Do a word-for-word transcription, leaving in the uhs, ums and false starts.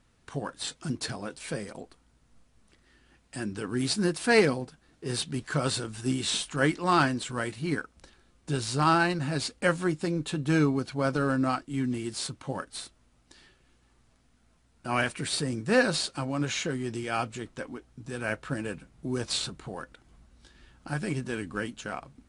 ports until it failed. And the reason it failed is because of these straight lines right here. Design has everything to do with whether or not you need supports. Now, after seeing this, I want to show you the object that, w that I printed with support. I think it did a great job.